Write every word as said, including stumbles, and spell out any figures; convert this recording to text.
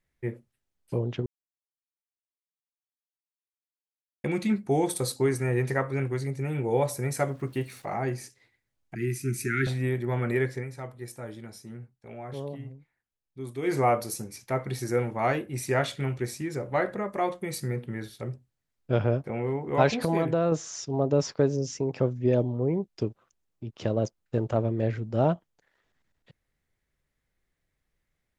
Bom demais. É muito imposto as coisas, né? A gente acaba fazendo coisa que a gente nem gosta, nem sabe por que que faz. Aí, assim, se age de, de uma maneira que você nem sabe por que você tá agindo assim. Então, eu acho que Uhum. dos dois lados, assim, se tá precisando, vai. E se acha que não precisa, vai para para autoconhecimento mesmo, sabe? Aham. Então, eu, eu Acho que uma aconselho. das, uma das coisas assim que eu via muito e que ela tentava me ajudar